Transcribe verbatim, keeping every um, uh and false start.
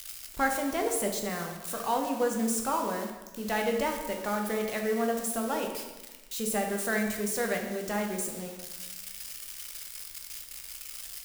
Parfen Denisich now, for all he was no scholar, he died a death that God grant every one of us alike, she said, referring to a servant who had died recently.